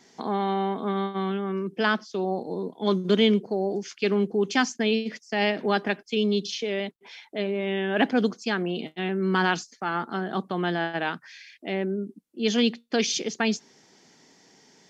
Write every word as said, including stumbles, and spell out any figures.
placu od rynku w kierunku ciasnej chce uatrakcyjnić reprodukcjami malarstwa Otto Mellera. Jeżeli ktoś z Państwa